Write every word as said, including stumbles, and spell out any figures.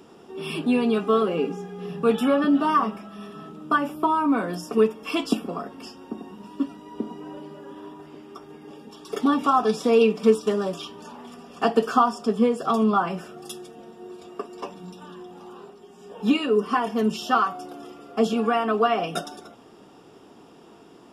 You and your bullies were driven back by farmers with pitchforks. My father saved his village at the cost of his own life. You had him shot as you ran away.